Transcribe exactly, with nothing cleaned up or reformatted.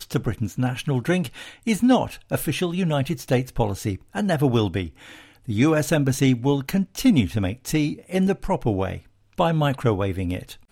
to Britain's national drink is not official United States policy and never will be. The U S Embassy will continue to make tea in the proper way, by microwaving it.